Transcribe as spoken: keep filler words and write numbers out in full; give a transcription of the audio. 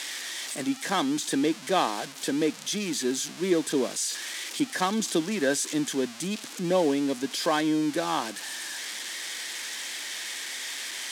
And he comes to make God, to make Jesus real to us. He comes to lead us into a deep knowing of the triune God.